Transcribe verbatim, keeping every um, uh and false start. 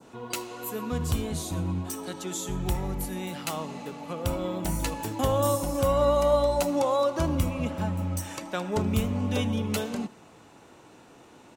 怎么接受？他就是我最好的朋友。哦哦，我的女孩，当我面对你们。